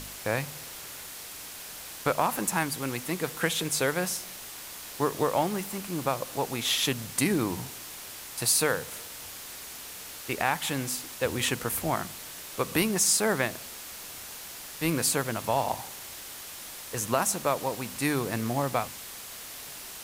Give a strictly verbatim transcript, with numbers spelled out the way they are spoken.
okay? But oftentimes when we think of Christian service, we're, we're only thinking about what we should do to serve, the actions that we should perform. But being a servant, being the servant of all, is less about what we do and more about